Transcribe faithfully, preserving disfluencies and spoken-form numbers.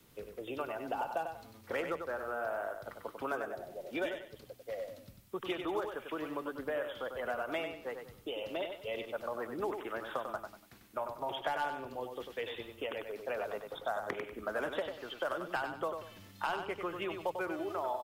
e così non è andata, credo per, per fortuna della, della Juventus, perché tutti e due, seppur in modo diverso e raramente insieme, ieri per nove minuti, ma insomma non, non staranno molto spesso insieme quei tre, l'ha detto Sarri prima della Champions, però intanto anche così un po' per uno